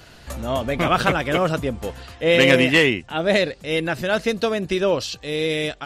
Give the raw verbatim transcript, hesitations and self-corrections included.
No, venga, bájala, que no vamos a tiempo. Eh, venga, D J. A ver, eh, Nacional ciento veintidós, eh,